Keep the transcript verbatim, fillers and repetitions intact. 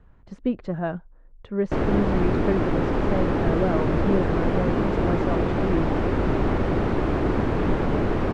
To speak to her, to risk the misery to both of us of saying farewell, was more than I wanted myself to do.